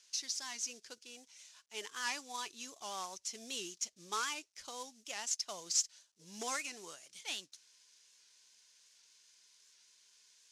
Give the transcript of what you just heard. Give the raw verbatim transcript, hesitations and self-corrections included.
exercising, cooking, and I want you all to meet my co-guest host, Morgan Wood. Thank you.